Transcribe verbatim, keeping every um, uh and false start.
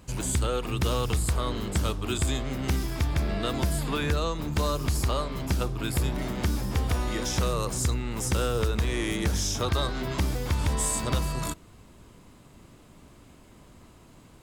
Serdarsan Təbrizim, ne mutluyam varsan Təbrizim. Yaşasın seni yaşadan, sana fıx